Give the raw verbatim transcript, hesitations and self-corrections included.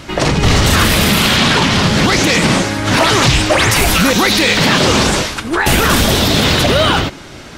Right there! Right there!